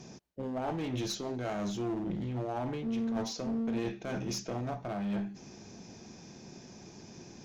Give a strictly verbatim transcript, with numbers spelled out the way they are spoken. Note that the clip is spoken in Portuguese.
Um homem de sunga azul e um homem de calção preta estão na praia.